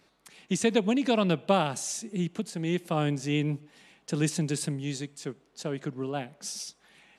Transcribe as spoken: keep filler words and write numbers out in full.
He said that when he got on the bus, he put some earphones in to listen to some music to, so he could relax.